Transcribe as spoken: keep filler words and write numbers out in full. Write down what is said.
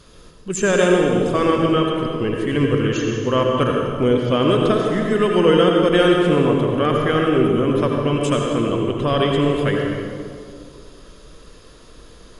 Bu şäheriniň Hanan Dünýäk Türkmen film birleşigi gurapdyr. Muýsany taswir ýöle golaýlap barýan kinematografiýanyň özünden tapylan çarkanlygy taryhynyň haýy.